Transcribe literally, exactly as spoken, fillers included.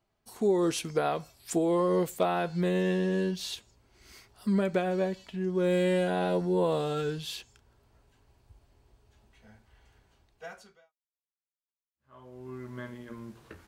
course, about four or five minutes, I'm right back to where I was. Okay. That's about how many employees?